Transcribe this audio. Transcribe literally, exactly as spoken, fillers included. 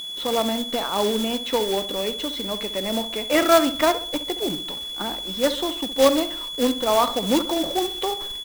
solamente a un hecho u otro hecho, sino que tenemos que erradicar este punto, ¿ah? Y eso supone un trabajo muy conjunto